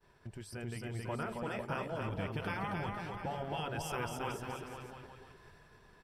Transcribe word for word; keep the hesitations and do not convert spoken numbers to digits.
توش زندگی میکنن خونه امان بوده که قرار بود با امان سرساز